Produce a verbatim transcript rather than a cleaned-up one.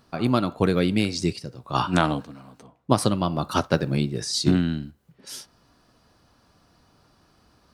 今のこれがイメージできたとか、なるほどなるほど、まあそのまんま買ったでもいいですし、うん